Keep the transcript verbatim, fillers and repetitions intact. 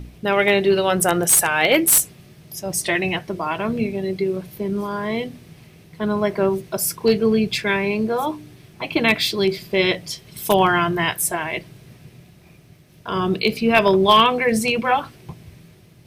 Now we're going to do the ones on the sides. So starting at the bottom, you're going to do a thin line, kind of like a, a squiggly triangle. I can actually fit four on that side. Um, if you have a longer zebra,